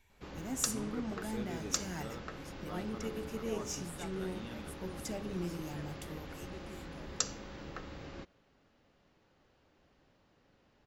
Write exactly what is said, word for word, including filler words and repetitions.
Era singa omuganda akyala ne bamutegekera ekijjulo okutali mmere y'amatooke.